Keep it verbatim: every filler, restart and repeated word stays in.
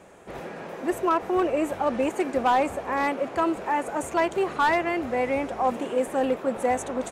This smartphone is a basic device and it comes as a slightly higher end variant of the Acer Liquid Zest, which